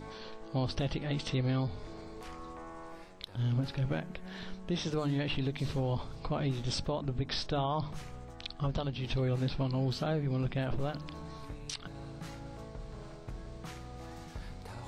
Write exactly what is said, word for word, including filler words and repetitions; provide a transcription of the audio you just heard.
or static H T M L. Um, let's go back. This is the one you're actually looking for. Quite easy to spot, the big star. I've done a tutorial on this one also, if you want to look out for that.